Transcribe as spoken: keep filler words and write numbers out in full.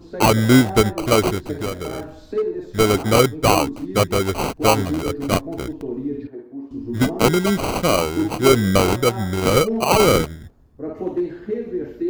I moved them closer together. There is no doubt that there is strongly attracted. The enemy shows the mode of no iron.